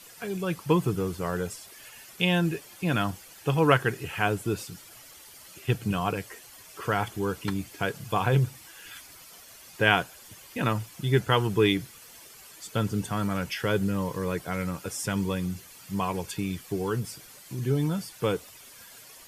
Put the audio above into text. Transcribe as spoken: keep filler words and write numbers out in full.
I like both of those artists. And, you know, the whole record it has this hypnotic, Kraftwerk-y type vibe that, you know, you could probably spend some time on a treadmill or, like, I don't know, assembling Model T Fords doing this. But